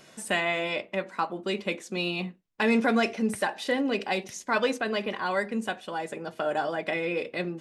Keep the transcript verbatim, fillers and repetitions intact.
say it probably takes me, I mean, from like conception, like I probably spend like an hour conceptualizing the photo. Like I am